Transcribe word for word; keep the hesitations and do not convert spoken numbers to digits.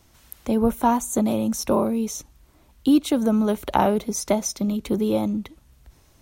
They were fascinating stories. Each of them lived out his destiny to the end.